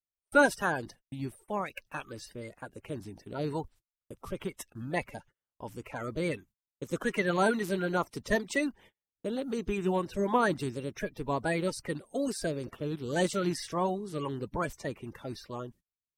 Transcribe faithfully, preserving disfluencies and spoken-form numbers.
First-hand, the euphoric atmosphere at the Kensington Oval, the cricket mecca of the Caribbean. If the cricket alone isn't enough to tempt you, then let me be the one to remind you that a trip to Barbados can also include leisurely strolls along the breathtaking coastline,